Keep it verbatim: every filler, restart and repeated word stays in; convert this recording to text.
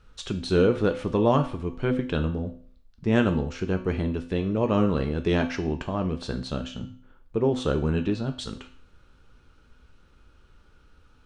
Observe that for the life of a perfect animal, the animal should apprehend a thing not only at the actual time of sensation, but also when it is absent.